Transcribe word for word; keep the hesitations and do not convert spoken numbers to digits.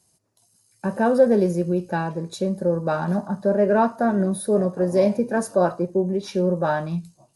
A causa dell'esiguità del centro urbano, a Torregrotta non sono presenti trasporti pubblici urbani.